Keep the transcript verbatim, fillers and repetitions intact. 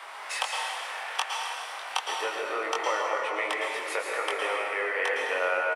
It doesn't really require much maintenance except coming down here and uh